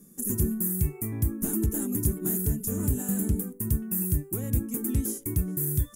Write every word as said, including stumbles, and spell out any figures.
Tamu tamu to my controller.